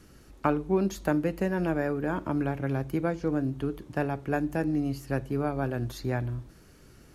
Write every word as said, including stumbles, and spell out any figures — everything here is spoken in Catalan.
Alguns també tenen a veure amb la relativa joventut de la planta administrativa valenciana.